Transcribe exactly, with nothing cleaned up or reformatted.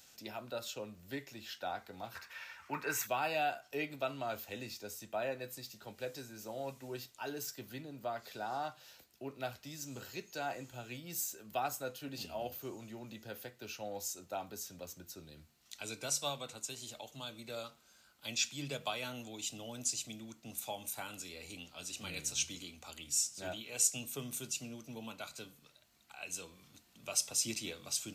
Die haben das schon wirklich stark gemacht. Und es war ja irgendwann mal fällig, dass die Bayern jetzt nicht die komplette Saison durch alles gewinnen, war klar. Und nach diesem Ritt da in Paris war es natürlich mhm. auch für Union die perfekte Chance, da ein bisschen was mitzunehmen. Also das war aber tatsächlich auch mal wieder ein Spiel der Bayern, wo ich neunzig Minuten vorm Fernseher hing. Also ich meine jetzt das Spiel gegen Paris. So ja. Die ersten fünfundvierzig Minuten, wo man dachte, also was passiert hier? Was für